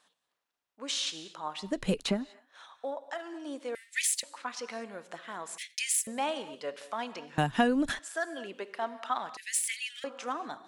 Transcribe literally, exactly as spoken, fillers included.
Was she part of the picture? Or only the aristocratic owner of the house, dismayed at finding her home suddenly become part of a celluloid drama?